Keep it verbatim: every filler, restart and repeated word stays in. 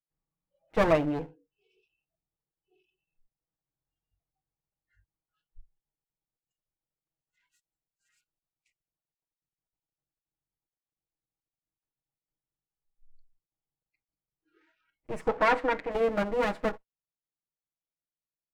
cho войне. इसको पांच minute के लिए मंदी आंच पर